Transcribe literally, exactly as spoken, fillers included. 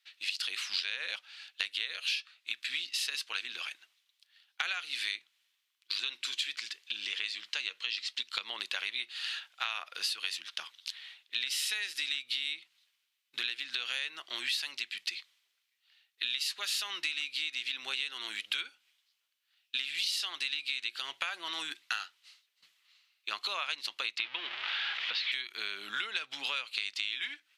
Vitré, Fougères, la Guerche, et puis seize pour la ville de Rennes. À l'arrivée, je vous donne tout de suite les résultats et après j'explique comment on est arrivé à ce résultat. Les seize délégués de la ville de Rennes ont eu cinq députés. Les soixante délégués des villes moyennes en ont eu deux. Les huit cents délégués des campagnes en ont eu un. Et encore, à Rennes, ils n'ont pas été bons. Parce que euh, le laboureur qui a été élu,